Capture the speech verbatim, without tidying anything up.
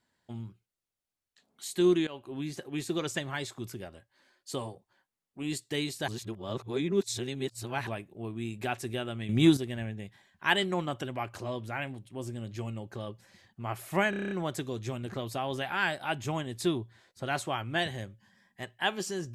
um, studio. We used to, we used to go to the same high school together. So we used they used to do well. You know, like where we got together, made music and everything. I didn't know nothing about clubs. I didn't wasn't gonna join no club. My friend went to go join the club, so I was like, all right, I joined it too. So that's why I met him. And ever since